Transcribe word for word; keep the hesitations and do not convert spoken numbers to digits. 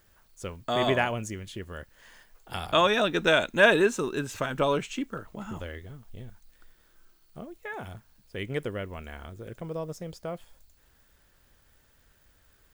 So maybe oh. that one's even cheaper. Uh, oh yeah, look at that. No, it is. It's five dollars cheaper. Wow. Well, there you go. Yeah. Oh yeah. So you can get the red one now. Does it come with all the same stuff?